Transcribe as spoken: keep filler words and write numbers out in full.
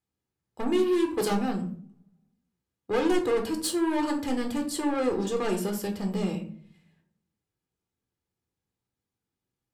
엄밀히 보자면 원래도 테츠로한테는 테츠로의 우주가 있었을 텐데